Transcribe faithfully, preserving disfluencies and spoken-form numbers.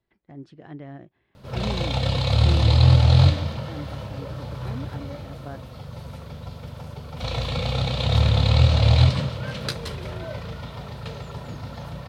Dan jika Anda ingin Anda dapat